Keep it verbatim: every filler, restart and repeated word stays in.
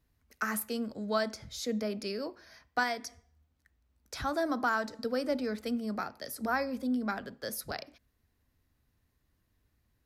asking what should they do, but tell them about the way that you're thinking about this. Why are you thinking about it this way?